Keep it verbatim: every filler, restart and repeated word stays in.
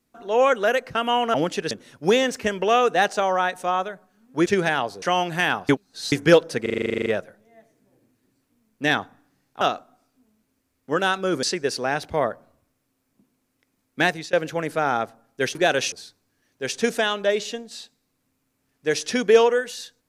Lord, let it come on. I want you to, winds can blow. That's all right, Father. We have two houses, strong house. We've built together. Now, up. We're not moving. See this last part. Matthew seven twenty-five. There's, we've got a, there's two foundations. There's two builders.